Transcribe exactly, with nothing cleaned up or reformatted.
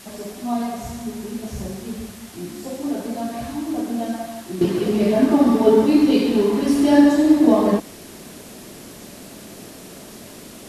Also Freud simply a selfie. So pula bilang, kamu pula bilang, ini kan kau buat video Christian semua.